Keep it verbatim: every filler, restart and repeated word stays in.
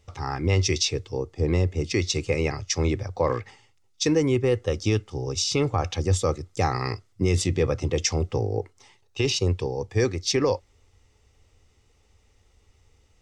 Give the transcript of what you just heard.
다面具切度表面配具切开样穷一百个真的你别的基图新华查接所个样你随便把听的穷度提醒度表个记录